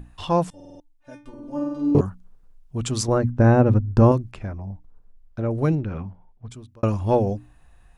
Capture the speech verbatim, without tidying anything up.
hovel had but one door, which was like that of a dog kennel, and a window, which was but a hole.